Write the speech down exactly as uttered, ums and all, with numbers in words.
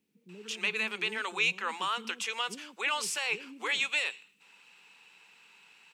Maybe they haven't been here in a week or a month or two months. We don't say, where you been?